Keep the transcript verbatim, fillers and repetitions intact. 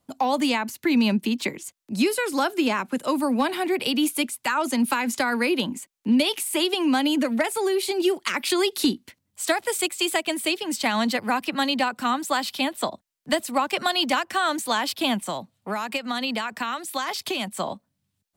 all the app's premium features. Users love the app with over one hundred eighty-six thousand five-star ratings. Make saving money the resolution you actually keep. Start the sixty-second savings challenge at rocketmoney.com slash cancel. That's rocketmoney.com slash cancel. rocketmoney.com slash cancel.